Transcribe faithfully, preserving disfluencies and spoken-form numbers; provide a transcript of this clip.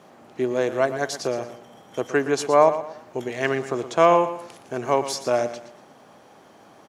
be laid right next to the previous weld. We'll be aiming for the toe in hopes that